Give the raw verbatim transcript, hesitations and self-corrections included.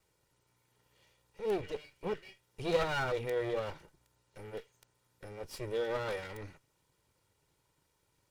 Hey, what? Yeah, I hear you. And, and let's see, there I am.